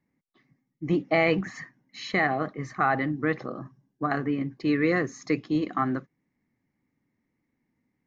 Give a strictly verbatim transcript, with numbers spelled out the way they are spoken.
The egg's shell is hard and brittle, while the interior is sticky on the